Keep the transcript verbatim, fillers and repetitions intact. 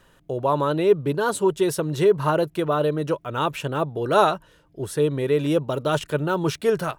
Obama ने बिना सोचे समझे भारत के बारे में जो अनाप शनाप बोला, उसे मेरे लिए बर्दाश्त करना मुश्किल था।